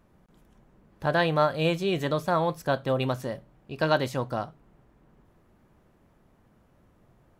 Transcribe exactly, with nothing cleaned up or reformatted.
ただいま エージーゼロさん を使っております。いかがでしょうか。